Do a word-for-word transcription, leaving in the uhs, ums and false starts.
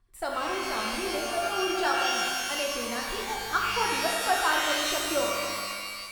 તમારું સાંભળીને મને ઊર્જા મળી અને તેનાથી હું આખો દિવસ પસાર કરી શક્યો.